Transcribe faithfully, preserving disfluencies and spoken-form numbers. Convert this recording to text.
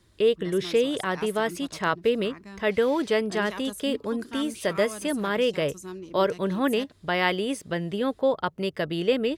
एक लुशेई आदिवासी छापे में थडोऊ जनजाति के उनतीस सदस्य मारे गए और उन्होंने बयालीस बंदियों को अपने कबीले में